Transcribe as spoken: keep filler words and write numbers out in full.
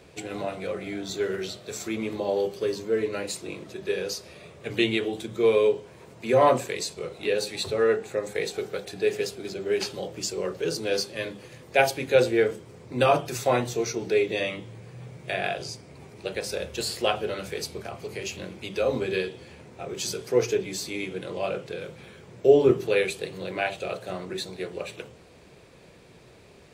Even among our users, the freemium model plays very nicely into this, and being able to go beyond Facebook. Yes, we started from Facebook, but today Facebook is a very small piece of our business, and that's because we have not defined social dating as, like I said, just slap it on a Facebook application and be done with it, uh, which is an approach that you see even a lot of the older players taking, like Match dot com recently have launched